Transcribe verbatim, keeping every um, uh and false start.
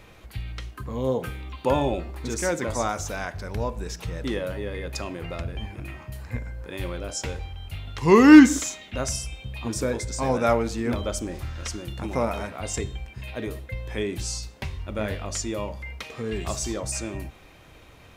Boom. Boom. This Just, guy's a class act. I love this kid. Yeah, yeah, yeah. Tell me about it. You know. But anyway, that's it. Peace. That's I'm was supposed that, to say. Oh, that. that was you. No, that's me. That's me. Come I thought on. I, I say, I do. Peace. I bet I'll see y'all. Peace. I'll see y'all soon.